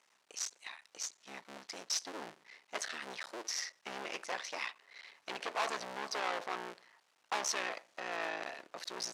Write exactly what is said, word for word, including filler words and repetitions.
is, ja, is, ja, ik moet iets doen. Het gaat niet goed. En ik dacht, ja. En ik heb altijd een motto van, als er, uh, of tenminste